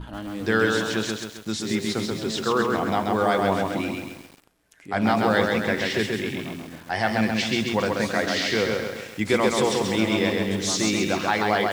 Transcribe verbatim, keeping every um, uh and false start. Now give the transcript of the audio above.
there is just this deep sense of discouragement. I'm not where I want to be. I'm not where I think I should be. I haven't achieved what I think I should. You get on social media and you see the highlight